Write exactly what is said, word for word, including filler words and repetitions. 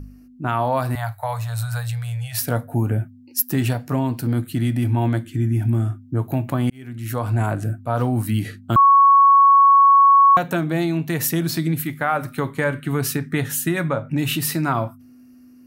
na ordem a qual Jesus administra a cura. Esteja pronto, meu querido irmão, minha querida irmã, meu companheiro de jornada, para ouvir. Há também um terceiro significado que eu quero que você perceba neste sinal.